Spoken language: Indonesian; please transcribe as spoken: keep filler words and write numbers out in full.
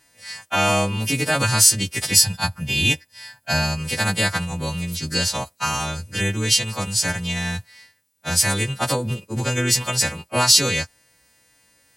Um, mungkin kita bahas sedikit recent update. Um, kita nanti akan ngomongin juga soal graduation konsernya uh, Celine, atau bukan graduation konser, last show ya.